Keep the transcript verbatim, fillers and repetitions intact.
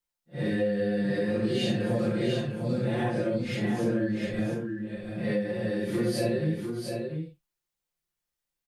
الريليشن اللي هو الريليشن اللي هو حتى لو مش هياخد الفول سالري